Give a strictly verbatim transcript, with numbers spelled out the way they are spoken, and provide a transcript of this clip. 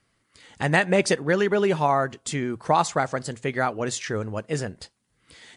And that makes it really, really hard to cross-reference and figure out what is true and what isn't.